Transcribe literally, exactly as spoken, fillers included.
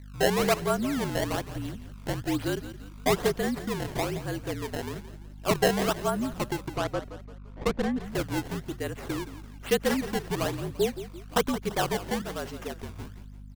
بین الاقوامی مطالعات کی کمپیوٹر اور شطرنج کے مسائل حل کرنے والے اور بین الاقوامی خط کتابت شطرنج فیڈریشن کی طرف سے شطرنج کے کھلاڑیوں کو خط و کتابت سے نوازے جاتے ہیں۔